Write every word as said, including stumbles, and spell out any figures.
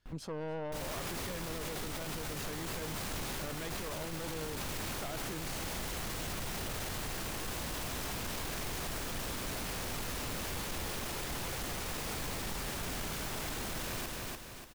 So I became a little bit inventive and say you can uh, make your own little cartoons.